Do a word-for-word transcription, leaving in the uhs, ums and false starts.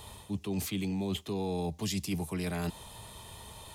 avuto un feeling molto positivo con l'Iran.